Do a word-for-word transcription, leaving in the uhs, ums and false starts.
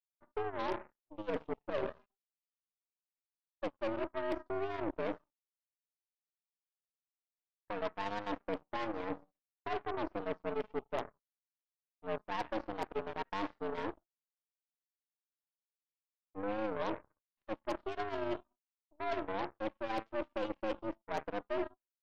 para diez escuelas. Este grupo de estudiantes colocaron las pestañas tal como se les solicitó. Los datos en la primera página. Luego, escogieron el Volvo F H seis X cuatro T